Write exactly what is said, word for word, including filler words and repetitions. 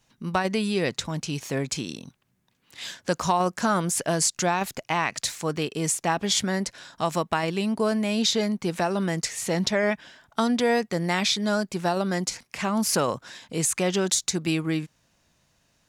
by the year twenty thirty. The call comes as draft act for the establishment of a bilingual nation development center under the National Development Council is scheduled to be reviewed